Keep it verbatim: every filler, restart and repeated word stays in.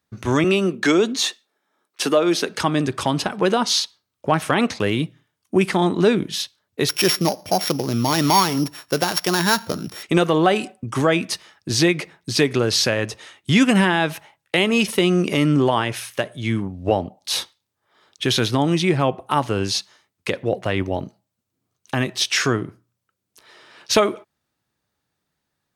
bringing goods to those that come into contact with us, quite frankly, we can't lose. It's just not possible in my mind that that's going to happen. You know, the late, great Zig Ziglar said, you can have anything in life that you want, just as long as you help others get what they want. And it's true. So